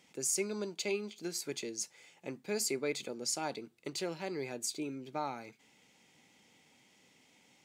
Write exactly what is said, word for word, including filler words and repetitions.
The signalman changed the switches, and Percy waited on the siding until Henry had steamed by.